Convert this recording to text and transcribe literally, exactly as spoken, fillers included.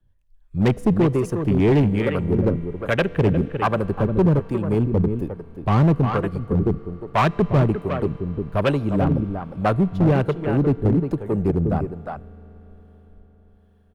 Mexico தேசத்து ஏழை மீனவன் ஒருவன் கடற்கரையில் அவனது கட்டுமரத்தில் மேல் படுத்து பானகம் பருகிக் கொண்டும் பாட்டு பாடிக்கொண்டும் கவலை இல்லாமல் மகிழ்ச்சியாக பொழுதை கழித்துக் கொண்டிருந்தான்.